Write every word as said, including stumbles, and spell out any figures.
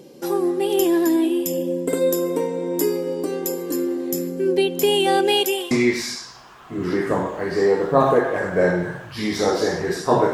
Usually from Isaiah the prophet, and then Jesus in his public